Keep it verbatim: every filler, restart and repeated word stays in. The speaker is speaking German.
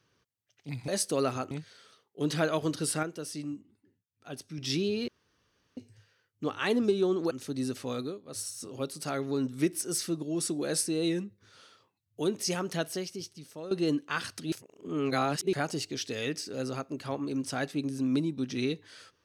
mhm. U S-Dollar hatten. Mhm. Und halt auch interessant, dass sie als Budget nur eine Million U S für diese Folge, was heutzutage wohl ein Witz ist für große U S-Serien. Und sie haben tatsächlich die Folge in acht Drehtagen fertiggestellt, also hatten kaum eben Zeit wegen diesem Mini-Budget.